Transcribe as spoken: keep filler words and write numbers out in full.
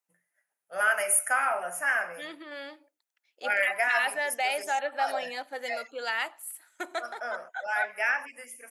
lá na escola, sabe? Uhum. Ir pra casa dez horas da manhã fazer é. meu pilates. Uh-uh. Largar a vida de